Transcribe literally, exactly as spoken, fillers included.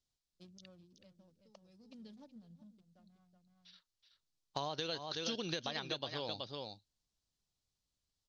일부러 리뷰에서 또 외국인들 사진 엄청 찍잖아. 아, 내가 아, 그쪽은 내가 많이 안 가봐서.